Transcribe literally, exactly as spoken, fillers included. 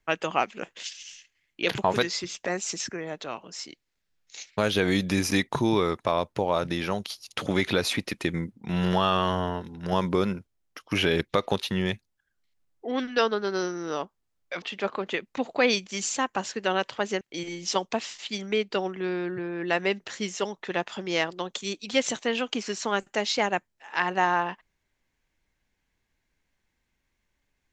adorable. Il y a En beaucoup de fait, suspense, c'est ce que j'adore aussi. moi, j'avais eu des échos euh, par rapport à des gens qui trouvaient que la suite était m- moins, moins bonne. Du coup, j'avais pas continué. Oh non, non, non, non, non, non. Euh, Tu dois continuer. Pourquoi ils disent ça? Parce que dans la troisième, ils n'ont pas filmé dans le, le- la même prison que la première. Donc, il, il y a certains gens qui se sont attachés à la, à la,